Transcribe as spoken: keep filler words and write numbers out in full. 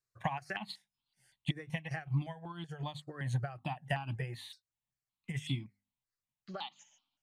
process? Do they tend to have more worries or less worries about that database issue? Less.